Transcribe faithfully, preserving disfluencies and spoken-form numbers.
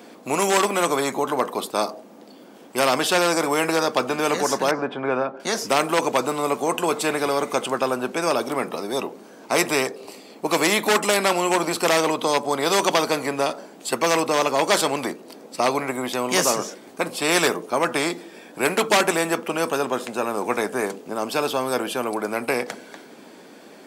మునుగోడుకు నేను ఒక వెయ్యి కోట్లు పట్టుకొస్తా. ఇవాళ అమిత్ షా దగ్గరికి పోయిండు కదా, పద్దెనిమిది వేల కోట్ల ప్రాజెక్ట్ తెచ్చిండు కదా, దాంట్లో ఒక పద్దెనిమిది వందల కోట్లు వచ్చే ఎన్నికల వరకు ఖర్చు పెట్టాలని చెప్పేది వాళ్ళ అగ్రిమెంట్, అది వేరు. అయితే ఒక వెయ్యి కోట్లైనా మునుగోడు తీసుకురాగలుగుతావా పోనీ ఏదో ఒక పథకం కింద చెప్పగలుగుతా వాళ్ళకి అవకాశం ఉంది సాగునీటి విషయంలో, కానీ చేయలేరు. కాబట్టి రెండు పార్టీలు ఏం చెప్తున్నాయో ప్రజలు ప్రశ్నించాలని ఒకటైతే, నేను అంశాల స్వామి గారి విషయంలో కూడా ఏంటంటే